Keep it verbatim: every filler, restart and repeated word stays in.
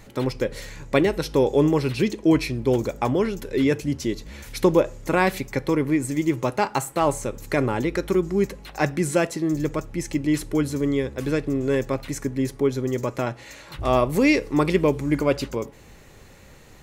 Потому что понятно, что он может жить очень долго, а может и отлететь. Чтобы трафик, который вы завели в бота, остался в канале, который будет обязательным для подписки, для использования, обязательная подписка для использования бота, вы могли бы опубликовать, типа...